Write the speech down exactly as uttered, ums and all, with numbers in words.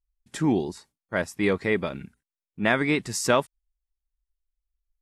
Tools, press the OK button. Navigate to Self